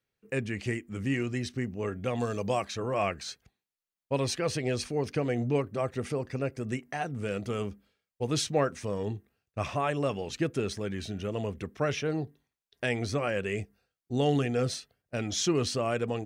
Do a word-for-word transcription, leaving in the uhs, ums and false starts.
educate the view these people are dumber than a box of rocks. While discussing his forthcoming book, Doctor Phil connected the advent of, well, this smartphone to high levels, get this, ladies and gentlemen, of depression, anxiety, loneliness, and suicide among